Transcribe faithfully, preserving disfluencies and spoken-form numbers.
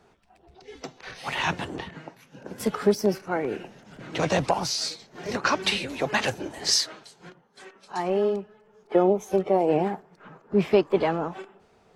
What happened? It's a Christmas party. You're their boss. They look up to you. You're better than this. I don't think I am. We faked the demo.